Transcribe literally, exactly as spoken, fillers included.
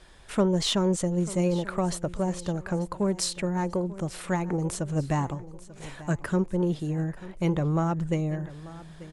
From the Champs-Élysées and across the Place de la Concorde straggled the fragments of the battle, a company here and a mob there.